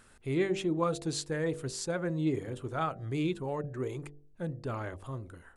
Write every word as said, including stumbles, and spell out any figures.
Here she was to stay for seven years without meat or drink and die of hunger.